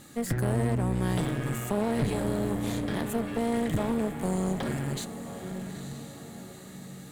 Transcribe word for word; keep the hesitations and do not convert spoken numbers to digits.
It's good on my own for you. Never been vulnerable, but